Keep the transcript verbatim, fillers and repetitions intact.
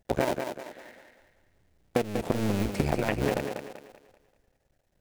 เป็นคนที่ทำงานที่นั่น